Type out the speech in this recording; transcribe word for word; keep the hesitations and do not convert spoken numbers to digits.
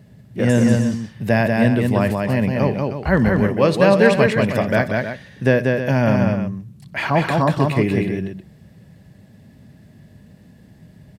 yes. in that, that end-of-life planning. planning. Oh, oh, I remember what it was. Now there's my train of thought back. back. That, that um, how, how complicated, complicated